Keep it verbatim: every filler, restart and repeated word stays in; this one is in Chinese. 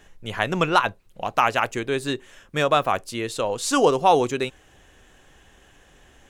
你还那么烂，哇，大家绝对是没有办法接受。是我的话，我觉得